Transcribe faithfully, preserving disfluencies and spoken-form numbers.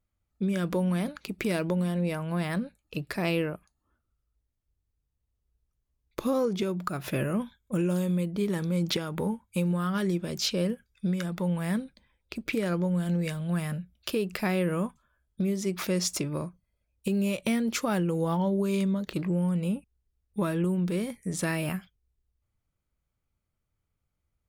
mia abongwen ki pyerabongwen wiye angwen i Cairo. Paul Job Kafero oloyo Medela Mejabo i mwaka alip achiel mia abongwen ki pyerabongwen wiye angwen ki Cairo Music Festival. Inge en chwalo woko wer ma kilwongo ni Walumbe Zaya.